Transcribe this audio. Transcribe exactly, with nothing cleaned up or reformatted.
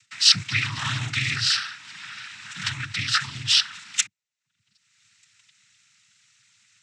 simply align these with these rules.